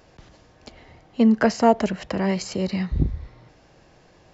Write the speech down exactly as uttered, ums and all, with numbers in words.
инкассаторы вторая серия